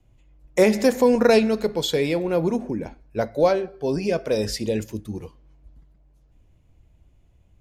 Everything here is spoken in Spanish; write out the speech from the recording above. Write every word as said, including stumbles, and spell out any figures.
Este fue un reino que poseía una brújula, la cual podía predecir el futuro.